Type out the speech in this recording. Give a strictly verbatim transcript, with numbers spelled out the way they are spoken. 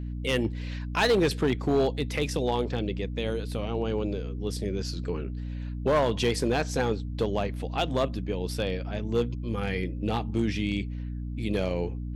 And I think that's pretty cool. It takes a long time to get there. So I don't know anyone listening to this is going, well, Jason, that sounds delightful. I'd love to be able to say I lived my not bougie, you know,